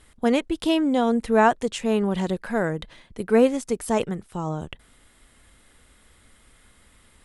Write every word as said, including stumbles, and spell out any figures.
When it became known throughout the train what had occurred, the greatest excitement followed.